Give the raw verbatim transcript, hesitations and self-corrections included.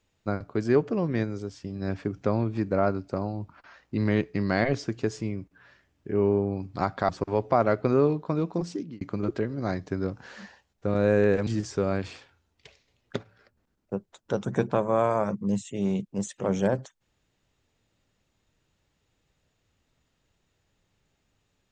na coisa. Eu, pelo menos, assim, né? Fico tão vidrado, tão imer- imerso que, assim, eu acabo, só vou parar quando eu, quando eu conseguir, quando eu terminar, entendeu? Então é, é isso, eu acho. Tanto, tanto que eu estava nesse, nesse projeto,